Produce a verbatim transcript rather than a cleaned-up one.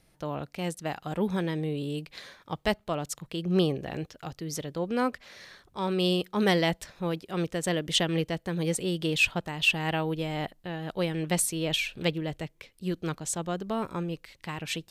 kezdve a ruhaneműig, a pé é té palackokig mindent a tűzre dobnak, ami amellett, hogy amit az előbb is említettem, hogy az égés hatására ugye ö, olyan veszélyes vegyületek jutnak a szabadba, amik károsítják